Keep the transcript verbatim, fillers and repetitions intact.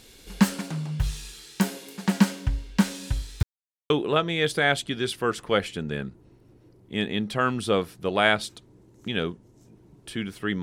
So let me just ask you this first question then. In in terms of the last, you know, two to three